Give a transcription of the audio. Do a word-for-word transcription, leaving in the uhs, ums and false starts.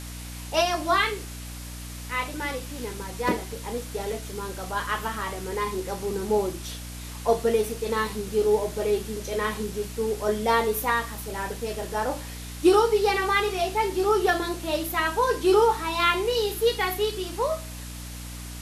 eewwan aadimaan itti nama jaalate anis jaalachumaan qabaa arra haadha manaa hin qabu namooji obboleessi cinaa hin jiru obboleettiin cinaa hin jirtu ollaan isaa kasilaa dhufee gargaaru jiruu biyya namaa ni beekan jiruu yaman keessaafuu jiruu hayaanni isii tasiitiifuu